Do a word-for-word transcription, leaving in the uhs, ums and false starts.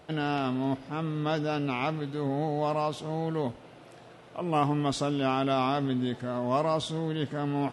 أن محمدا عبده ورسوله. اللهم صل على عبدك ورسولك محمد